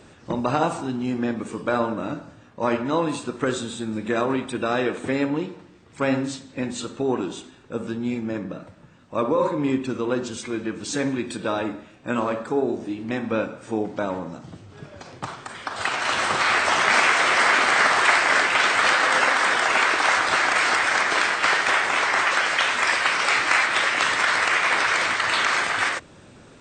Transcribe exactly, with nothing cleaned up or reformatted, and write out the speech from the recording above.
On behalf of the new member for Ballina, I acknowledge the presence in the gallery today of family, friends and supporters of the new member. I welcome you to the Legislative Assembly today and I call the member for Ballina.